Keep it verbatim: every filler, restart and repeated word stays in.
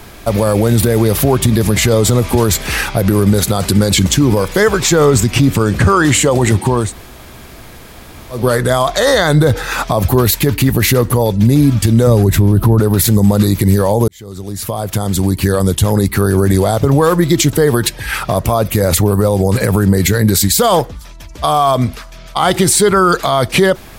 Wire Wednesday. We have fourteen different shows. And, of course, I'd be remiss not to mention two of our favorite shows, the Kiefer and Curry Show, which, of course, right now, and of course Kip Kiefer show called Need to Know, which we'll record every single Monday. You can hear all the shows at least five times a week here on the Tony Curry Radio app, and wherever you get your favorite uh, podcast, we're available in every major industry. So um, I consider uh, Kip